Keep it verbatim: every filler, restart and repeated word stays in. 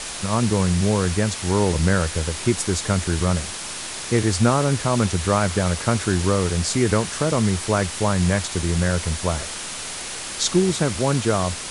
an ongoing war against rural America that keeps this country running. It is not uncommon to drive down a country road and see a "Don't Tread on Me" flag flying next to the American flag. Schools have one job: